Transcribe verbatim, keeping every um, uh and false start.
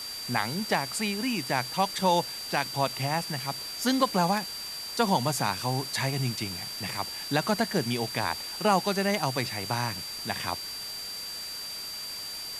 หนังจากซีรีส์จากทอล์กโชว์จากพอดแคสต์นะครับซึ่งก็แปลว่าเจ้าของภาษาเขาใช้กันจริงๆนะครับแล้วก็ถ้าเกิดมีโอกาสเราก็จะได้เอาไปใช้บ้างนะครับ